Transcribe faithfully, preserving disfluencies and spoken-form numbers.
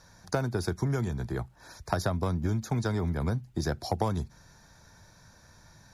다는 뜻을 분명히 했는데요. 다시 한번 윤 총장의 운명은 이제 법원이